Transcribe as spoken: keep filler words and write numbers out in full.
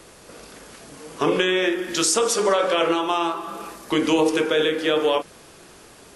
हमने जो सबसे बड़ा कारनामा कोई दो हफ्ते पहले किया वो आप